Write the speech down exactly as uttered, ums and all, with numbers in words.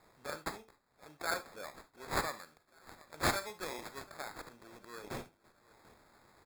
Dundee and Doubtville were summoned, and several days were passed in deliberation.